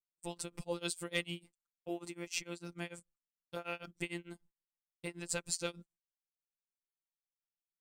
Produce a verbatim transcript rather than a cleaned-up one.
I want to apologize for any audio issues that may have uh, been in this episode.